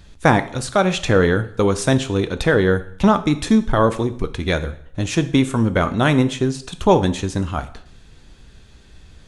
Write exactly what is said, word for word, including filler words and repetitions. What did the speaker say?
Fact, a Scottish Terrier, though essentially a terrier, cannot be too powerfully put together, and should be from about nine inches to twelve inches in height.